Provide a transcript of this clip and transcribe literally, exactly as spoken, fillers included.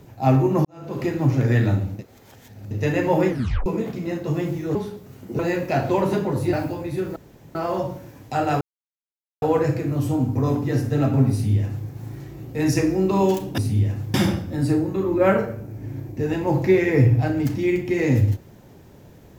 Algunos datos que nos revelan. Tenemos veinticinco mil quinientos veintidós, el catorce por ciento han comisionado a labores que no son propias de la policía. En segundo, en segundo lugar, tenemos que admitir que